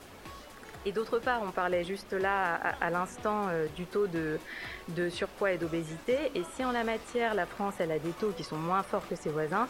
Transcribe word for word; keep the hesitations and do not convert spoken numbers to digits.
Et d'autre part, on parlait juste là à, à l'instant euh, du taux de, de surpoids et d'obésité. Et si en la matière, la France elle a des taux qui sont moins forts que ses voisins,